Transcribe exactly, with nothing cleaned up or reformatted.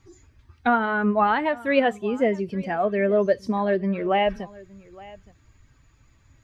Um, well, I have three Huskies, as you can tell. They're a little bit smaller than your Labs.